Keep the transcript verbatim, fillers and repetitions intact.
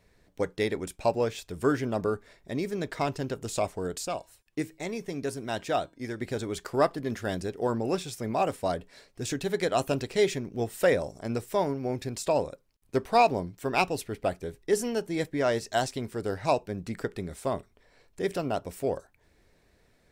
what date it was published, the version number, and even the content of the software itself. If anything doesn't match up, either because it was corrupted in transit or maliciously modified, the certificate authentication will fail and the phone won't install it. The problem, from Apple's perspective, isn't that the F B I is asking for their help in decrypting a phone. They've done that before.